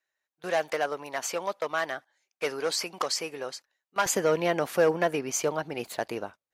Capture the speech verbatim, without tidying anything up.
Durante la dominación otomana, que duró cinco siglos, Macedonia no fue una división administrativa.